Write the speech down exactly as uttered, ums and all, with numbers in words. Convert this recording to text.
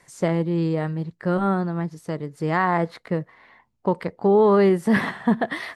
série americana, mais de série asiática, qualquer coisa.